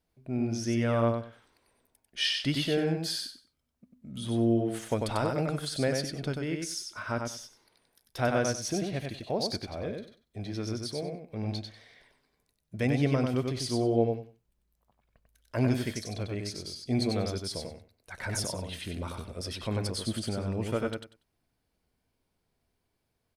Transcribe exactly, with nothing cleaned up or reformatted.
sehr stichend, so frontalangriffsmäßig unterwegs, hat teilweise ziemlich heftig ausgeteilt in dieser Sitzung. Und wenn jemand wirklich so angefixt unterwegs ist in so einer Sitzung, da kannst du auch nicht viel machen. Also ich komme jetzt aus fünfzehn Jahren Notfall.